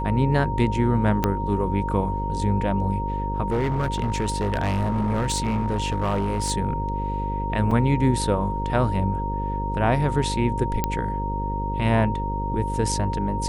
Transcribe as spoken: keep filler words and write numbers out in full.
"I need not bid you remember, Ludovico," resumed Emily, "how very much interested I am in your seeing the Chevalier soon, and when you do so, tell him that I have received the picture, and, with the sentiments